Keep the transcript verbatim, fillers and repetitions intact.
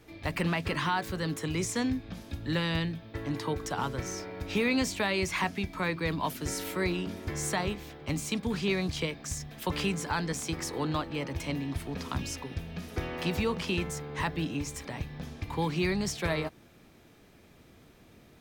that can make it hard for them to listen, learn and talk to others. Hearing Australia's Happy program offers free, safe and simple hearing checks for kids under six or not yet attending full-time school. Give your kids Happy Ears today. Call Hearing Australia